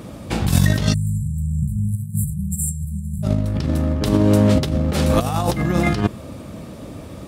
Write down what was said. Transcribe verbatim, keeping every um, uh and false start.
I'll run.